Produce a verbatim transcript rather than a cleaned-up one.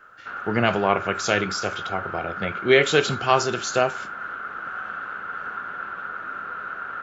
we're going to have a lot of exciting stuff to talk about, I think. We actually have some positive stuff.